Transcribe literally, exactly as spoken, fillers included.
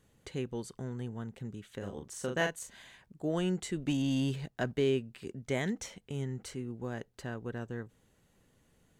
tables only one can be filled. So that's going to be a big dent into what uh, what other